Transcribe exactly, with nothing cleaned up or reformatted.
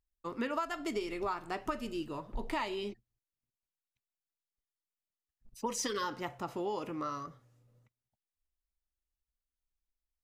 Me lo vado a vedere, guarda, e poi ti dico, ok? Forse è una piattaforma.